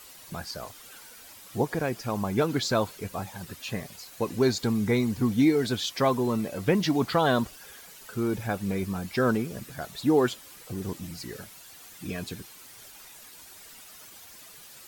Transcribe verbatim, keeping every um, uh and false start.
myself. What could I tell my younger self if I had the chance? What wisdom gained through years of struggle and eventual triumph could have made my journey, and perhaps yours, a little easier? The answer to